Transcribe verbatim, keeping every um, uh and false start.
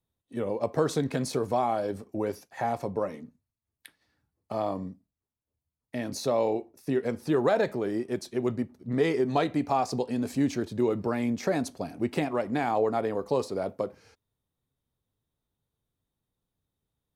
you know, a person can survive with half a brain. Um, and so, the- and theoretically, it's it would be may it might be possible in the future to do a brain transplant. We can't right now. We're not anywhere close to that, but